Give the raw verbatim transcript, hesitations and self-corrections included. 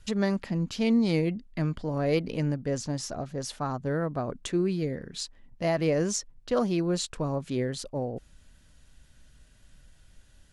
Benjamin continued employed in the business of his father about two years, that is, till he was twelve years old.